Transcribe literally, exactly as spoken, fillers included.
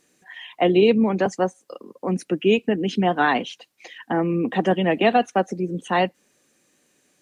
erleben und das, was uns begegnet, nicht mehr reicht. Ähm, Katharina Geratz war zu diesem Zeitpunkt